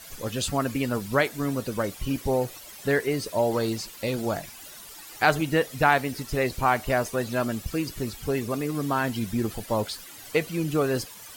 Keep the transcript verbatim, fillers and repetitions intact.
or just want to be in the right room with the right people, there is always a way. As we d- dive into today's podcast, ladies and gentlemen, please, please, please, let me remind you, beautiful folks, if you enjoy this